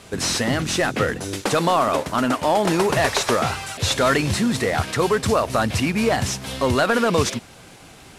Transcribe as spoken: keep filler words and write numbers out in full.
with Sam Shepard, tomorrow on an all-new Extra, starting Tuesday, October twelfth on T B S. eleven of the most